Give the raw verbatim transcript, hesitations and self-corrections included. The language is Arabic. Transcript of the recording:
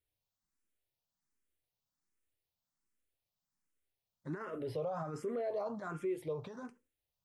لا بصراحة، بس هم يعني عندي على الفيس لو كده.